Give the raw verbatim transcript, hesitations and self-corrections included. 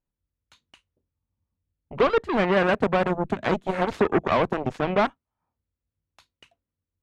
Gwamnatin Najeriya za ta ba da hutun aiki har sau uku a watan Disamba.